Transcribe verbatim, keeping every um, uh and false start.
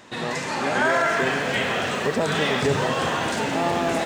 What time is it? Uh,